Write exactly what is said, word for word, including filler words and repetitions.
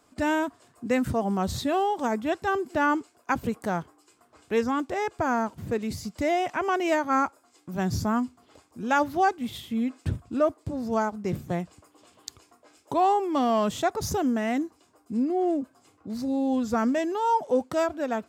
d'information Radio Tam Tam Africa. Présenté par Félicité Amaniara Vincent, La Voix du Sud, le pouvoir des faits. Comme euh, chaque semaine, nous vous amenons au cœur de la